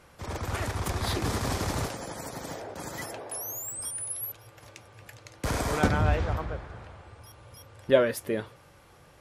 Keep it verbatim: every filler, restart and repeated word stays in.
Una nada esa, Hamper. Ya ves, tío.